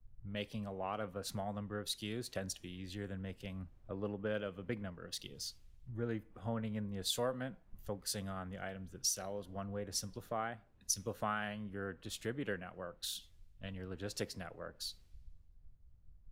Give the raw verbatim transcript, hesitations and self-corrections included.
making a lot of a small number of S K Us tends to be easier than making a little bit of a big number of S K Us. Really honing in the assortment, focusing on the items that sell is one way to simplify. It's simplifying your distributor networks and your logistics networks.